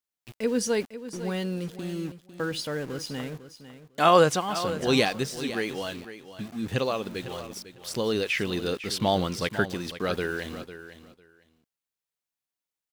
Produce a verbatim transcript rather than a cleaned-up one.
It was like it was like when he first started listening. Oh, that's awesome. Oh, that's well, yeah, awesome. this is well, a great yeah, one. Great one. We've hit a lot of the big ones. Slowly, but surely, the, the small ones like Hercules' Brother and